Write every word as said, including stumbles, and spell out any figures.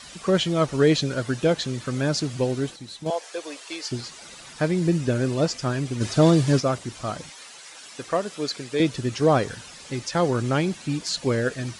The crushing operation of reduction from massive boulders to small pebbly pieces having been done in less time than the telling has occupied. The product was conveyed to the dryer, a tower nine feet square and